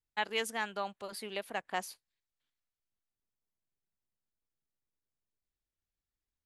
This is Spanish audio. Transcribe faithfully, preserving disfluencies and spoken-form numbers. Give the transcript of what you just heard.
arriesgando a un posible fracaso.